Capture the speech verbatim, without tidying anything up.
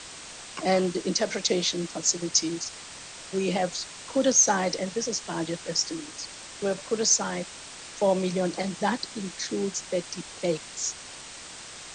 and interpretation facilities. We have put aside, and this is budget estimates, we have put aside four million, and that includes the debates.